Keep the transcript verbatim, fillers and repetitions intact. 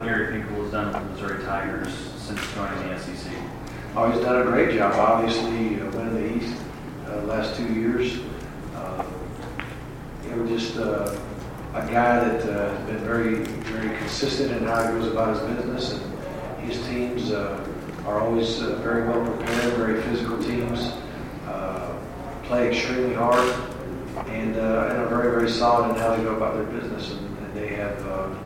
Gary Finkel has done for the Missouri Tigers since joining the S E C? Oh, he's done a great job. Obviously, uh, winning the East uh, last two years. Uh, you know, just uh, a guy that uh, has been very, very consistent in how he goes about his business, and his teams uh, are always uh, very well prepared, very physical teams, uh, play extremely hard, and, uh, and are very, very solid in how they go about their business, and, and they have. Uh,